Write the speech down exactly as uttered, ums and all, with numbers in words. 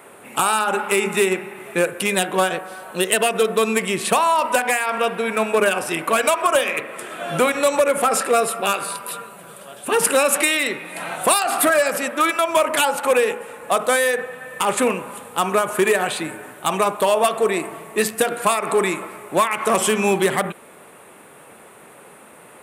আর এই যে কি না কয় ইবাদত বন্দেগী সব জায়গায় আমরা দুই নম্বরে আছি। কয় নম্বরে? দুই নম্বরে first class first first class কি ফার্স্ট হয়ে আছি দুই নম্বর কাজ করে। অতএব আসুন আমরা ফিরে আসি, আমরা তওবা করি, ইস্তিগফার করি। ওয়াতাসিমু বিহাব